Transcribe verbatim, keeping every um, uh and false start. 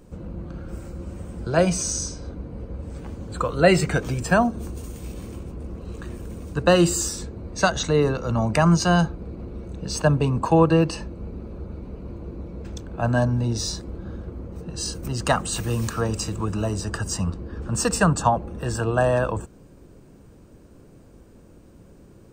Lace. It's got laser cut detail. The base is actually an organza. It's then being corded, and then these this, these gaps are being created with laser cutting. And sitting on top is a layer of